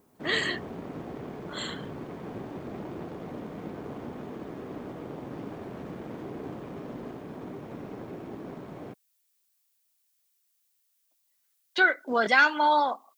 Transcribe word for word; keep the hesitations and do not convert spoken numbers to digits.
就是我家猫